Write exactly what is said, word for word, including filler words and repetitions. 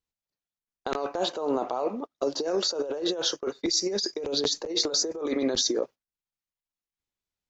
En el cas del napalm, el gel s'adhereix a les superfícies i resisteix la seva eliminació.